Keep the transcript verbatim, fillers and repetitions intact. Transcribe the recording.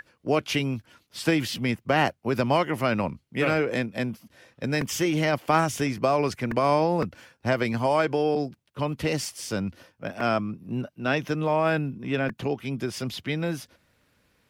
watching Steve Smith bat with a microphone on, you right. know, and, and and then see how fast these bowlers can bowl and having high ball contests and um, Nathan Lyon, you know, talking to some spinners.